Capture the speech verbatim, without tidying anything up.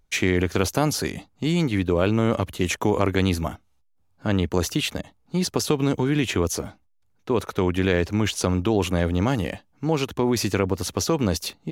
электростанции и индивидуальную аптечку организма. Они пластичны и способны увеличиваться. Тот, кто уделяет мышцам должное внимание, может повысить работоспособность и